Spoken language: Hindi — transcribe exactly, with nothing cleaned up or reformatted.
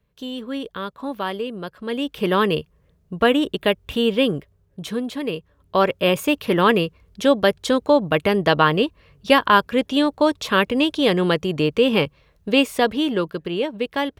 की हुई आँखों वाले मखमली खिलौने, बड़ी इकट्ठी रिंग, झुनझुने और ऐसे खिलौने जो बच्चों को बटन दबाने या आकृतियों को छाँटने की अनुमति देते हैं, वे सभी लोकप्रिय विकल्प